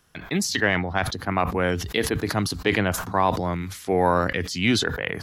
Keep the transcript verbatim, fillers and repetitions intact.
Instagram will have to come up with if it becomes a big enough problem for its user base.